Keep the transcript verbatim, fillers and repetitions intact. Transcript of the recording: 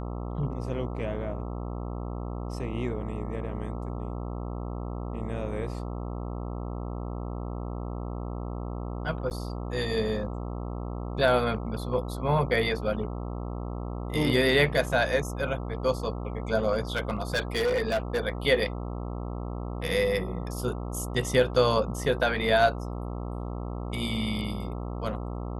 Y no es algo que haga seguido, ni diariamente, ni, ni nada de eso. Ah, pues, eh, claro, me- me supo- supongo que ahí es válido. Y yo diría que hasta es respetuoso, porque claro, es reconocer que el arte requiere eh, su- de cierto, cierta habilidad y, bueno,